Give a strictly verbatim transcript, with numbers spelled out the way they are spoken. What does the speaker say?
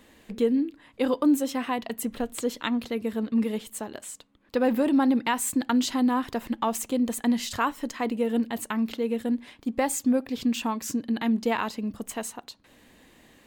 beginnen ihre Unsicherheit, als sie plötzlich Anklägerin im Gerichtssaal ist. Dabei würde man dem ersten Anschein nach davon ausgehen, dass eine Strafverteidigerin als Anklägerin die bestmöglichen Chancen in einem derartigen Prozess hat.